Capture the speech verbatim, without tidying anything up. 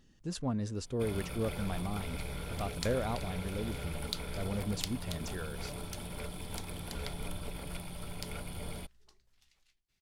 This one is the story which grew up in my mind, about the bare outline related to me by one of Miss Rutan's hearers.